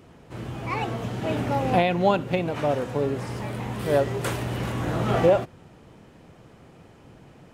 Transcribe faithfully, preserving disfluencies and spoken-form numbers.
I like sprinkle. And one peanut butter, please. Yep. Yep.